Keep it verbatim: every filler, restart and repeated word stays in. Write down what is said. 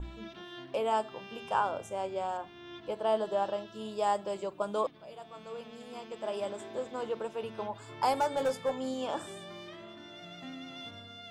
era complicado, o sea, ya que traerlos de Barranquilla, entonces yo cuando, era cuando venía, que traía los, entonces no, yo preferí como, además me los comía.